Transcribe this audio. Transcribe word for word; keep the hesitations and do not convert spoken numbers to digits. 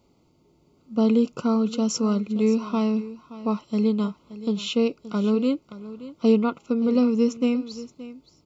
Balli Kaur Jaswal, Lui Hah Wah Elena, and Sheik Alau'ddin. Are you not familiar with these names?